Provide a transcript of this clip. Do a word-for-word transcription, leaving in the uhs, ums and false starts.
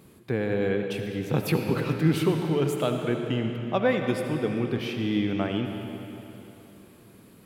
De civilizație au băgat în jocul ăsta între timp. Aveai destul de multe și înainte.